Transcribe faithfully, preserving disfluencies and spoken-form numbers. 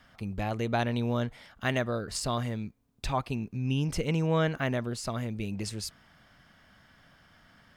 talking badly about anyone. I never saw him talking mean to anyone. I never saw him being disrespectful.